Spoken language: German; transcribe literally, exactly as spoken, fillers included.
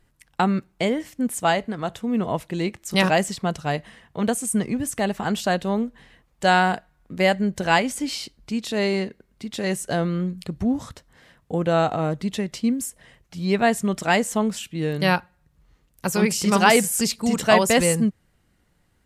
am elften zweiten im Atomino aufgelegt zu ja. dreißig mal drei. Und das ist eine übelst geile Veranstaltung. Da werden dreißig D J, D Js ähm, gebucht oder äh, D J-Teams, die jeweils nur drei Songs spielen. Ja. Also wirklich, die drei, sich gut die drei auswählen. besten